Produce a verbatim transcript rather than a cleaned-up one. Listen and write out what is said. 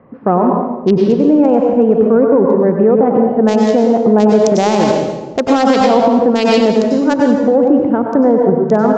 From is giving the A F P approval to reveal that information later today. The private health information of two hundred forty customers was dumped